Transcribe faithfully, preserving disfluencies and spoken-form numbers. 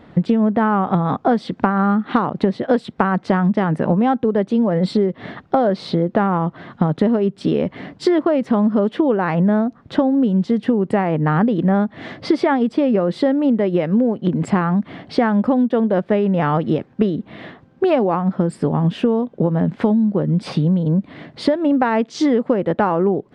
进入到呃二十八号，就是二十八章这样子。我们要读的经文是二十到呃最后一节。智慧从何处来呢？聪明之处在哪里呢？是向一切有生命的眼目隐藏，向空中的飞鸟掩蔽。灭亡和死亡说，我们风闻其名。神明白智慧的道路，